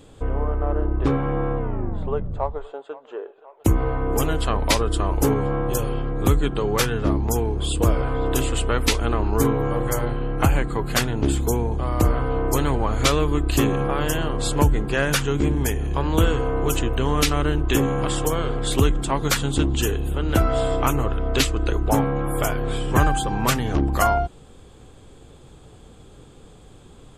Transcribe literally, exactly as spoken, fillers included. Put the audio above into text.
Doing out of dick. Slick talker since a jit. Winter time, all the time, ooh, yeah. Look at the way that I move, swag. Disrespectful and I'm rude, okay. I had cocaine in the school. Alright. Winter one hell of a kid. I am. Smoking gas, jogging mid. I'm lit. What you doing out in dick? I swear. Slick talker since a jit. Finesse. I know that this what they want. Facts. Run up some money, I'm gone.